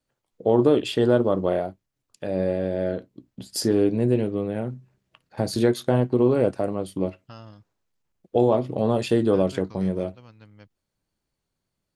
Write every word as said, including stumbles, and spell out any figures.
Orada şeyler var bayağı. Ee, sı- Ne deniyordu ona ya? Ha, sıcak su kaynakları oluyor ya, termal sular. Ha. O var. Ona şey diyorlar Nerede kalıyor bu Japonya'da. arada? Ben de map.